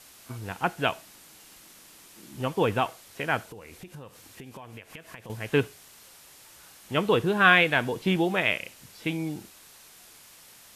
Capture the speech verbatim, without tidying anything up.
là Ất Dậu. Nhóm tuổi Dậu sẽ là tuổi thích hợp sinh con đẹp nhất hai không hai tư. Nhóm tuổi thứ hai là bộ chi bố mẹ sinh